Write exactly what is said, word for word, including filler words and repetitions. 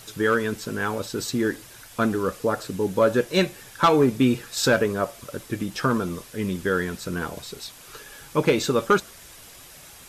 variance analysis here under a flexible budget, and how we'd be setting up uh, to determine any variance analysis. Okay, so the first